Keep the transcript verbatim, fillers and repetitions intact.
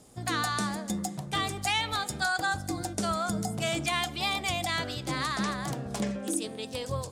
Cantemos todos juntos, que ya viene Navidad y siempre llegó.